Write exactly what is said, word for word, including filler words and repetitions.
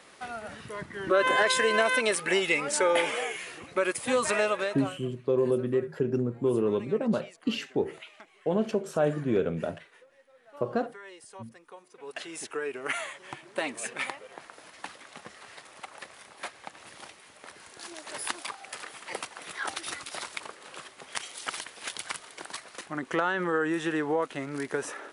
But actually nothing is bleeding, so but it feels a little bit. Huysuzluklar olabilir, kırgınlıklar olabilir ama iş bu. Ona çok saygı duyuyorum ben. Fakat thanks. On a climb we're usually walking because